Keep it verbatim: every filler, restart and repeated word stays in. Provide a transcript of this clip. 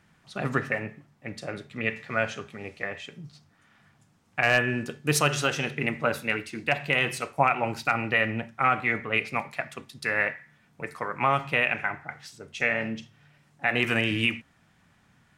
So everything in terms of commu- commercial communications. And this legislation has been in place for nearly two decades, so quite long-standing. Arguably, it's not kept up to date with current market and how practices have changed. And even the E U